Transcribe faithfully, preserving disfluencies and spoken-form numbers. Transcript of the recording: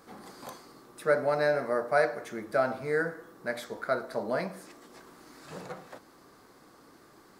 Thread one end of our pipe, which we've done here. Next we'll cut it to length.